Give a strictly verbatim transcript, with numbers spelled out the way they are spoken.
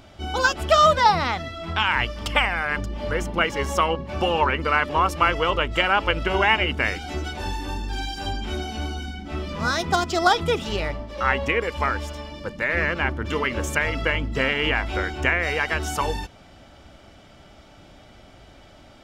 Well, let's go then! I can't! This place is so boring that I've lost my will to get up and do anything. I thought you liked it here. I did at first, but then after doing the same thing day after day, I got so